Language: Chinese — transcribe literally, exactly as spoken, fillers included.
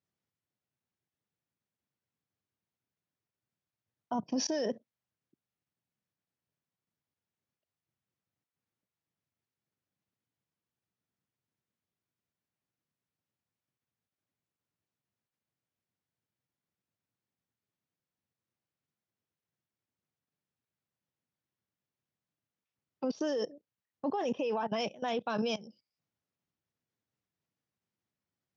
哦，不是。不是，不过你可以往那那一方面。